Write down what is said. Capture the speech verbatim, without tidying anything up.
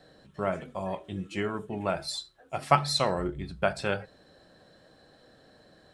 bread are endurable less. A fat sorrow is better